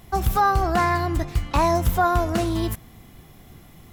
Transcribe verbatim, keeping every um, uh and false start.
L for lamb, L for leaf.